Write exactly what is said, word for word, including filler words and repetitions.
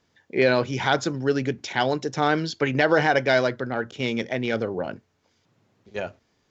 You know, he had some really good talent at times, but he never had a guy like Bernard King in any other run. Yeah.